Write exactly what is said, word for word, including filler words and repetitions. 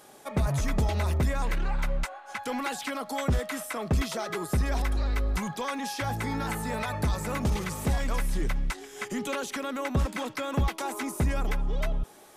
Bate igual martelo. Tamo na esquina, conexão que já deu certo. Plutônio, chefe na cena, causando incêndio. Em toda a esquina, meu mano, portando a K sincero.